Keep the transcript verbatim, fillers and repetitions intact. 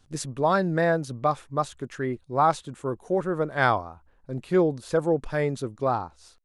This blind man's buff musketry lasted for a quarter of an hour and killed several panes of glass.